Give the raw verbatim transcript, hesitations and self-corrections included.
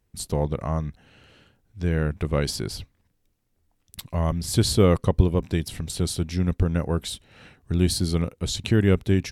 installed it on their devices. Um, CISA, a couple of updates from CISA. Juniper Networks releases an, a security update.